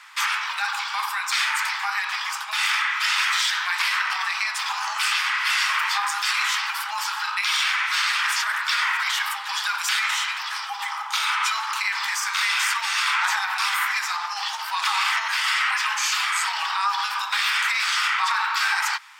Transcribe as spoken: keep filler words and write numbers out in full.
Well, that keep my friends close, keep my enemies close. Shake my hand above the hands of the holster. Observation, the flaws of the nation. It's track of preparation for much devastation. What people call a joke can't piss a man's soul. I have no fears, I walk over hot cold. With no shoes on, I'll live the life of king behind a mask.